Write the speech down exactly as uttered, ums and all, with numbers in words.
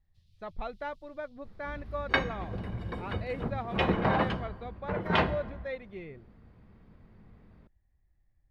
सफलतापूर्वक भुगतान कऽ देलहुँ आ एहिसँ हमर पर सँ बड़का बोझ उतरि गेल।